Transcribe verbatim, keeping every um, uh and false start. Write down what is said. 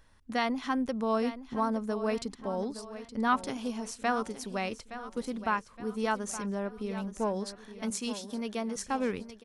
Then hand the boy one of the weighted balls, and after he has felt its weight, put it back with the other similar appearing balls and see if he can again discover it.